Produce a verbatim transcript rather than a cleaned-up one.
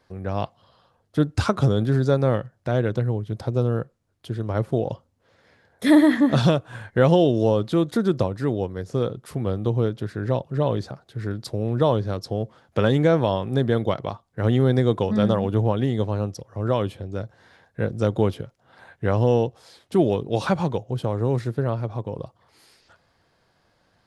你知道，就他可能就是在那儿待着，但是我觉得他在那儿就是埋伏我。然后我就这就导致我每次出门都会就是绕绕一下，就是从绕一下，从本来应该往那边拐吧，然后因为那个狗在那儿，我就往另一个方向走，然后绕一圈再再过去。然后就我我害怕狗，我小时候是非常害怕狗的。